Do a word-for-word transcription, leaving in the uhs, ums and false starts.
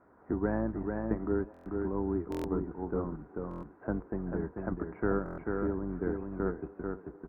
He ran his fingers slowly over the stones, sensing their temperature, feeling their surfaces.